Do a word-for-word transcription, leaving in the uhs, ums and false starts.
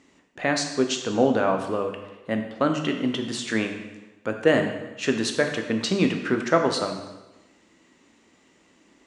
past which the Moldau flowed, and plunged it into the stream. But then, should the spectre continue to prove troublesome?